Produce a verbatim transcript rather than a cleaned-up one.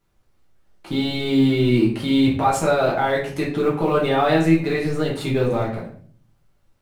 que, que passa a arquitetura colonial e as igrejas antigas lá, cara.